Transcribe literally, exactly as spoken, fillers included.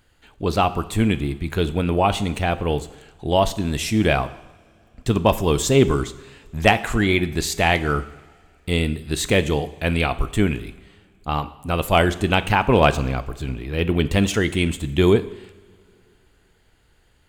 was opportunity, because when the Washington Capitals lost in the shootout to the Buffalo Sabres, that created the stagger in the schedule and the opportunity. Um, now, the Flyers did not capitalize on the opportunity. They had to win ten straight games to do it.